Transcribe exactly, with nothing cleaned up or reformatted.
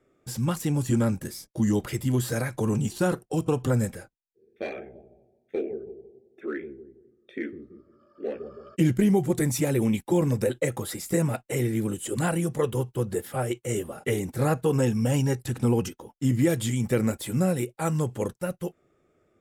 más emocionantes, cuyo objetivo será colonizar otro planeta. El primo potenziale unicorno del ecosistema è il rivoluzionario prodotto DeFi Eva. È entrato nel mainnet tecnologico. I viaggi internazionali hanno portato